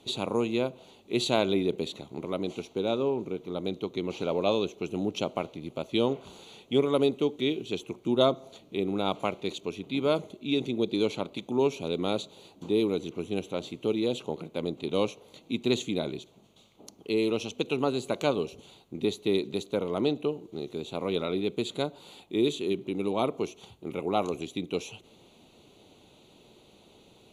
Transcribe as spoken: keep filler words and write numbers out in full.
desarrolla esa ley de pesca, un reglamento esperado, un reglamento que hemos elaborado después de mucha participación y un reglamento que se estructura en una parte expositiva y en cincuenta y dos artículos, además de unas disposiciones transitorias, concretamente dos, y tres finales. Eh, los aspectos más destacados de este, de este reglamento eh, que desarrolla la ley de pesca es, en primer lugar, pues, regular los distintos